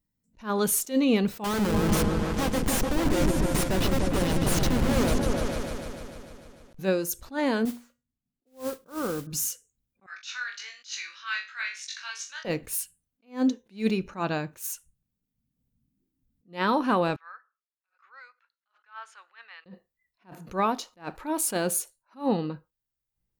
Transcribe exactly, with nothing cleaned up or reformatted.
Palestinian farmers have exported special plants to Europe. Those plants, or herbs, are turned into high-priced cosmetics and beauty products. Now, however, a group of Gaza women have brought that process home.